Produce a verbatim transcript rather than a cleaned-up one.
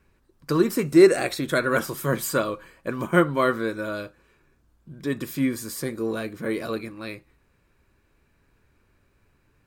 Dolidze did actually try to wrestle first, though, and Mar- Marvin uh, did defuse the single leg very elegantly.